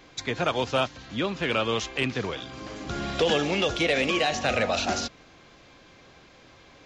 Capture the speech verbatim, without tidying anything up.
que Zaragoza y once grados en Teruel. Todo el mundo quiere venir a estas rebajas.